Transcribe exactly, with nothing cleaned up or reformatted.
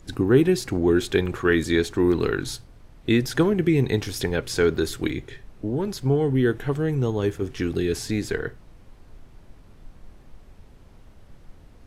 Greatest, worst, and craziest rulers. It's going to be an interesting episode this week. Once more, we are covering the life of Julius Caesar.